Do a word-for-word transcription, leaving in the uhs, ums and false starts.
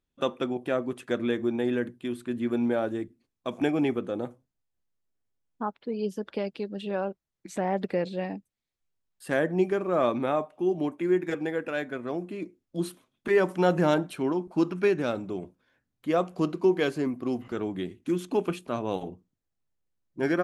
तब तक वो क्या कुछ कर ले, कोई नई लड़की उसके जीवन में आ जाए, अपने को नहीं पता ना। आप तो ये सब कह के मुझे और सैड कर रहे हैं। सैड नहीं कर रहा, मैं आपको मोटिवेट करने का ट्राई कर रहा हूँ कि उस पे अपना ध्यान छोड़ो, खुद पे ध्यान दो कि आप खुद को कैसे इंप्रूव करोगे कि उसको पछतावा हो। अगर